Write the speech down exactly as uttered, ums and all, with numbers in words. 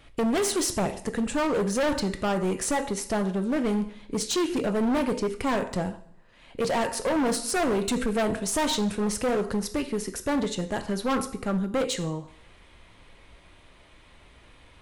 In this respect, the control exerted by the accepted standard of living is chiefly of a negative character. It acts almost solely to prevent recession from the scale of conspicuous expenditure that has once become habitual.